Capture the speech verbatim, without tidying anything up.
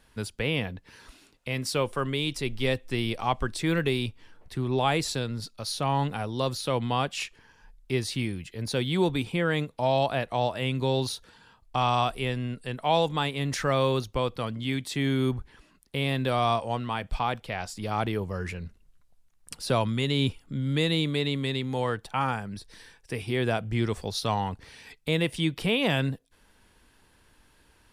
this band. And so for me to get the opportunity to license a song I love so much is huge. And so you will be hearing All at All Angles uh, in, in all of my intros, both on YouTube and uh, on my podcast, the audio version. So many, many, many, many more times to hear that beautiful song. And if you can,